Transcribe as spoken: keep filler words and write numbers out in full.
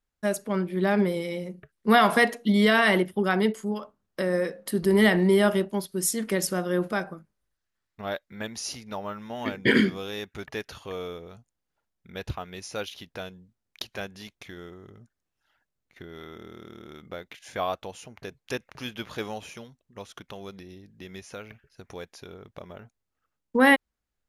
à ce point de vue-là, mais ouais, en fait, l'I A, elle est programmée pour euh, te donner la meilleure réponse possible, qu'elle soit vraie ou pas, quoi. Ouais, même si normalement elle devrait peut-être euh, mettre un message qui t'in- qui t'indique que, que, bah, que faire attention, peut-être peut-être plus de prévention lorsque tu envoies des, des messages, ça pourrait être euh, pas mal. Ouais,